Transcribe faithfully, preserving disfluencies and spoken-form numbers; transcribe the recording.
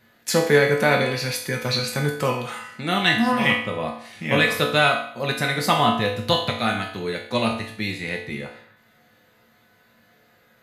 Sopii aika täydellisesti ja tasaista nyt ollaan. No niin, mahtavaa. Oliko tota, olit sä niinku saman tien, että totta kai mä tuun ja kolahtiks biisi heti ja...